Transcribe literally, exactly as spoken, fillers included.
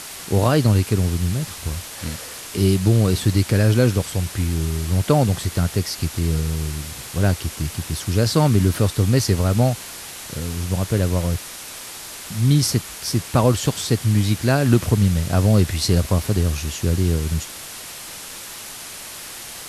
aux rails dans lesquels on veut nous mettre, quoi. Mmh. Et bon, et ce décalage-là, je le ressens depuis euh, longtemps, donc c'était un texte qui était, euh, voilà, qui était, qui était sous-jacent, mais le First of May, c'est vraiment, euh, je me rappelle avoir euh, mis cette, cette parole sur cette musique-là le premier mai, avant, et puis c'est la première fois d'ailleurs que je suis allé euh,